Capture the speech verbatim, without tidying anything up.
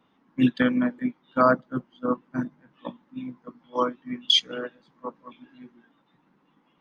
Alternately, cars observe and accompany the boy to ensure his proper behavior.